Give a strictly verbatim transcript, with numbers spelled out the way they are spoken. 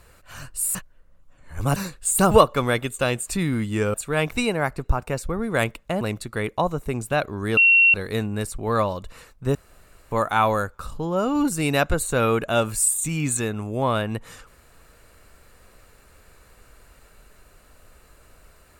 Welcome, Rankensteins, to Let's Rank, the interactive podcast where we rank and aim to grade all the things that really matter in this world. This for our closing episode of season one.